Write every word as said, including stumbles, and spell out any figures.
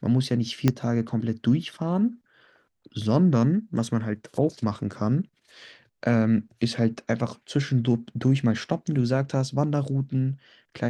Man muss ja nicht vier Tage komplett durchfahren, sondern was man halt auch machen kann, ähm, ist halt einfach zwischendurch mal stoppen. Du gesagt hast, Wanderrouten, kleine